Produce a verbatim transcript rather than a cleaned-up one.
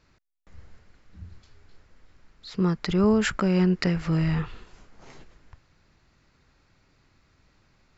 смотрешка нтв